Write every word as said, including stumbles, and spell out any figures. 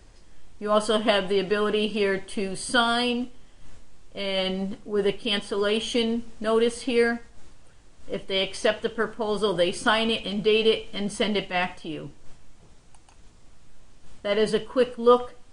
You also have the ability here to sign, and with a cancellation notice here, if they accept the proposal, they sign it and date it and send it back to you. That is a quick look